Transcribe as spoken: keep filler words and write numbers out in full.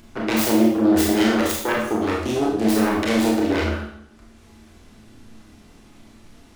També segur promocionar l'esport formatiu dins de l'empresa triana.